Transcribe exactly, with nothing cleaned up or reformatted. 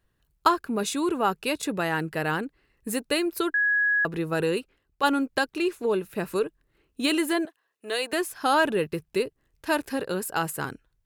اکھ مشہوٗر واقعہٕ چھُ بیان کران زِ تٔمۍ ژوٚٹ خبرِ ورٲے پنُن تکلیف وول پھیپُھر ییٚلہِ زن نٲوِدس ہار رٔٹِتھ تہِ تھرتھر ٲس آسان۔